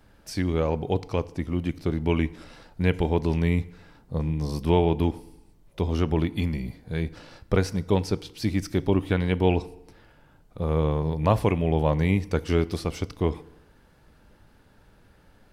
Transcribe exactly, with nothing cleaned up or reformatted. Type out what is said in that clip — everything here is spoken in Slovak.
alebo odklad tých ľudí, ktorí boli nepohodlní z dôvodu toho, že boli iní. Hej. Presný koncept psychickej poruchy ani nebol e, naformulovaný, takže to sa všetko